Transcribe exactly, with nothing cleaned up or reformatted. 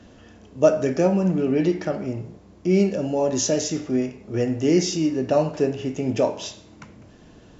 But the government will really come in, in a more decisive way, when they see the downturn hitting jobs.